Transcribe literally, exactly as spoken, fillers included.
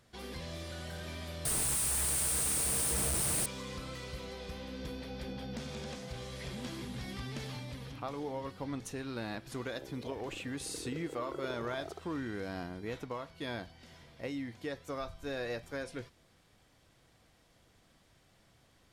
Hallo og velkommen til episode ett hundre tjuesyv av Rad Crew. Vi er tilbake en uke etter at E tre er slutt.